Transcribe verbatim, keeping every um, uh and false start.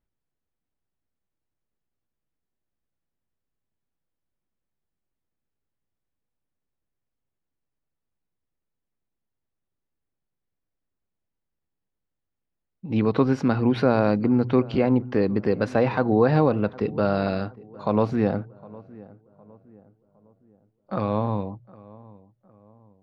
دي بطاطس مهروسة جبنة تركي يعني بت... بتبقى سايحة جواها ولا بتبقى خلاص يعني؟ اه.